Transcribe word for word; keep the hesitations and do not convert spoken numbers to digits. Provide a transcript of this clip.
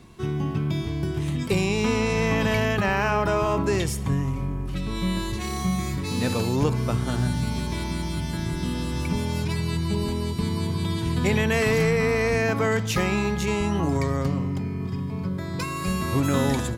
In and out of this thing, never look behind. In an ever-changing world, who knows